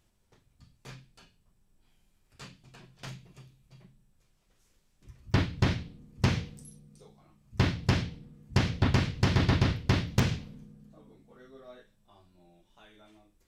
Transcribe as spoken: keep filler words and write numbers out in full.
どうかな。多分これぐらいあの肺が鳴っ